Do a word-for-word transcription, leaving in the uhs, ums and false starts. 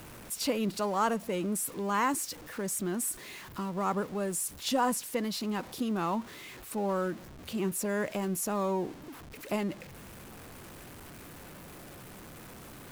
changed a lot of things. Last Christmas, uh, Robert was just finishing up chemo for cancer, and so, and